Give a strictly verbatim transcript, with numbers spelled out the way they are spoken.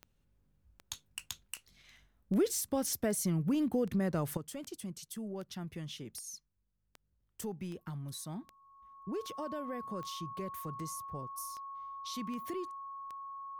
Which sports person win gold medal for twenty twenty-two World Championships? Tobi Amusan. Which other record she get for this sport? She be three